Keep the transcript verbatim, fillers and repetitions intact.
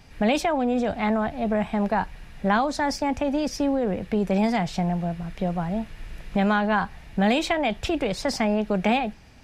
မလေးရှားဝန်ကြီးချုပ်အန်နဝါအီဘရာဟင်ကလာအိုအာဆီယံထိပ်သီးအစည်းအဝေးတွေအပြီးသတင်းစာရှင်းလင်းပွဲမှာပြောပါတယ်မြန်မာကမလေးရှားနဲ့ထိတွေ့ဆက်ဆံရေးကိုတိုက်ရိုက်